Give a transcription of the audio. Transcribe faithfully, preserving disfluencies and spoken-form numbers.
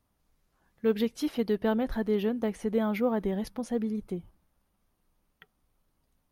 L'objectif est de permettre à des jeunes d'accéder un jour à des responsabilités.